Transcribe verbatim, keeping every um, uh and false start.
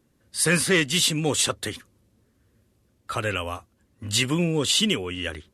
先生自身もおっしゃっている。彼らは自分を死に追いやり、